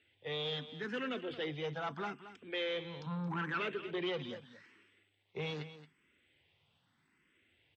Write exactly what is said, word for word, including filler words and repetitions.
Ε, δεν θέλω να πω στα ιδιαίτερα, απλά με, μου γαργαλάτε την περιέργεια. Ε,